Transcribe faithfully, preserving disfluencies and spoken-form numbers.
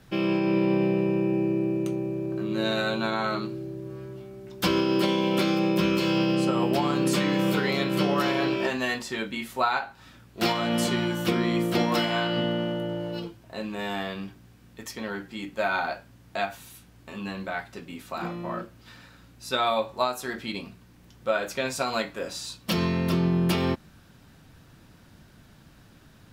And then, um, so one, two, three, and four, and, and then to a B flat. One, two, three, four, and, and then it's going to repeat that F and then back to B flat part. So lots of repeating, but it's going to sound like this.